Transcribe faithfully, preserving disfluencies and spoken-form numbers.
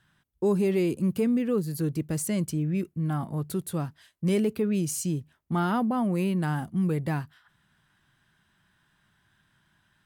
Ohere nke mmiri ozuzo dị pasentị iri na ụtụtụ a n'elekere isii ma agbanwee na mgbede a.